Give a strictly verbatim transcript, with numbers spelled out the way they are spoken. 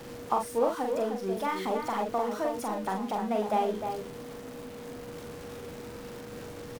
岳父佢哋而家喺大埔墟就等緊你哋。